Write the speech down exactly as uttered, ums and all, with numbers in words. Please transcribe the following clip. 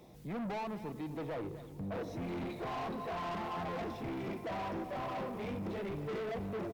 Un buon sortit de joies. Així com cal, així com cal, menja-hi